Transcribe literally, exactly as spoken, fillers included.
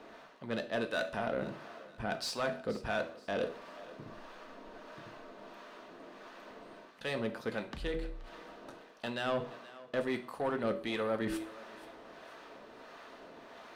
I'm going to edit that pattern. Pat select, go to pat, edit. Okay, I'm going to click on kick. And now every quarter note beat or every